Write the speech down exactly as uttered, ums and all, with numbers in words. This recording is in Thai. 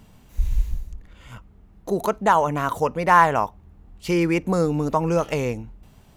กูก็เดาอนาคตไม่ได้หรอกชีวิตมึงมึงต้องเลือกเอง